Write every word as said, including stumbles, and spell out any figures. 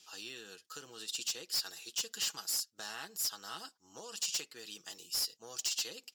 Hayır, kırmızı çiçek sana hiç yakışmaz. Ben sana mor çiçek vereyim en iyisi. Mor çiçek